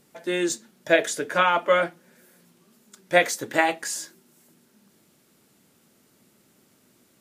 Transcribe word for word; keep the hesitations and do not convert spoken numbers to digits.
pecs to copper, pecs to pecs.